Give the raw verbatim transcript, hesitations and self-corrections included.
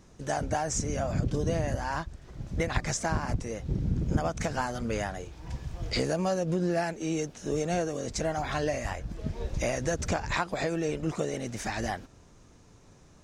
daandaansiya oo xuduudaheeda ah dhinac kasta ahaatee nabad ka qaadan mayaanay ciidamada Puntland iyo dadweynaha wada jirana waxaan leeyahay dadka xaq waxay u leeyihiin dhulkooda inay difaacdaan